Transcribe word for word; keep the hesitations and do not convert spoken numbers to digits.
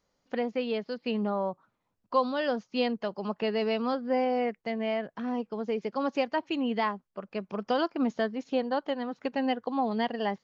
fresa y eso, sino cómo lo siento, como que debemos de tener, ay, ¿cómo se dice? Como cierta afinidad, porque por todo lo que me estás diciendo tenemos que tener como una relación